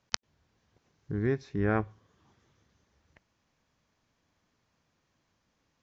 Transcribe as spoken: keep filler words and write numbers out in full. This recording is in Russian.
ведь я